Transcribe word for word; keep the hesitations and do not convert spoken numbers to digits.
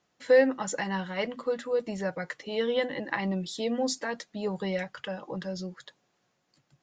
Film aus einer Reinkultur dieser Bakterien in einem Chemostat-Bioreaktor untersucht.